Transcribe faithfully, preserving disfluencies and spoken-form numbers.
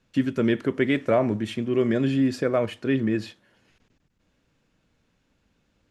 Tive também porque eu peguei trauma. O bichinho durou menos de, sei lá, uns três meses.